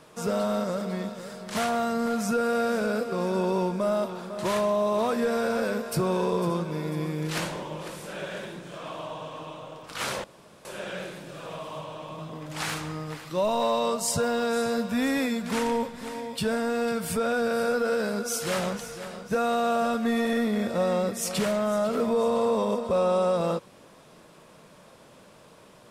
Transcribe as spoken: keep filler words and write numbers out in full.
زمین منزل و مأوای تو نیست. قاصدی گو که فرستم دمی از کرب و بر